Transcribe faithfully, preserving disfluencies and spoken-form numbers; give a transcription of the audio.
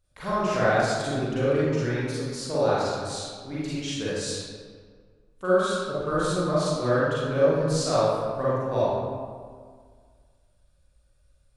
Contrast to the doting dreams of scholastics, we teach this. First, a person must learn to know himself from the law.